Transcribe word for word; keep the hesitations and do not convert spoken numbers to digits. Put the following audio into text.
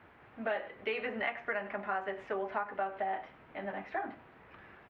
But Dave is an expert on composites, so we'll talk about that in the next round.